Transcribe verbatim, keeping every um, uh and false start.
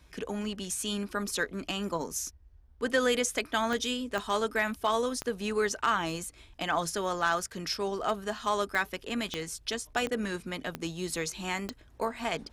could only be seen from certain angles. With the latest technology, the hologram follows the viewer's eyes and also allows control of the holographic images just by the movement of the user's hand or head.